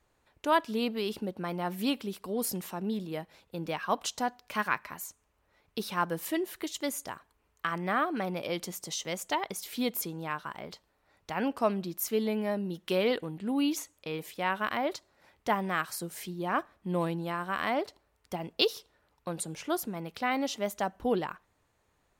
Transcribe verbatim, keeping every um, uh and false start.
Dort lebe ich mit meiner wirklich großen Familie in der Hauptstadt Caracas. Ich habe fünf Geschwister. Anna, meine älteste Schwester, ist vierzehn Jahre alt. Dann kommen die Zwillinge Miguel und Luis, elf Jahre alt. Danach Sophia, neun Jahre alt. Dann ich und zum Schluss meine kleine Schwester Pola.